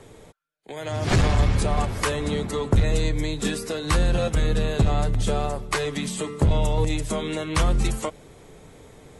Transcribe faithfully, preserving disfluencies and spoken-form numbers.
When I'm popped off, then your girl gave me just a little bit of la chop. Baby, so cold, he from the north, he from